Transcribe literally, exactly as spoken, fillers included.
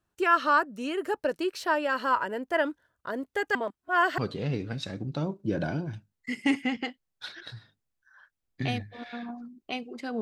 त्याः दीर्घप्रतीक्षायाः अनन्तरम् अन्ततः मम Hồi trẻ thì phán xạ cũng tốt, giờ đỡ rồi. Em, ơ, em cũng chơi một